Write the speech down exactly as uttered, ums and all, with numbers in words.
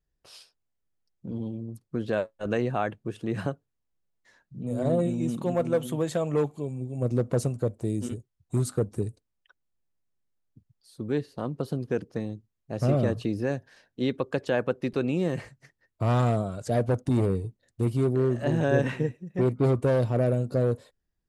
हम्म, कुछ ज्यादा ही हार्ड पूछ लिया। हाँ, इसको मतलब हम्म, सुबह शाम लोग मतलब पसंद करते हैं, हम्म, इसे यूज करते हैं। सुबह शाम पसंद करते हैं? ऐसी क्या हाँ चीज है? ये पक्का चाय पत्ती तो नहीं है? हाँ, चाय पत्ती है। देखिए वो जो ऊपर पेड़ पे होता है हरा रंग का,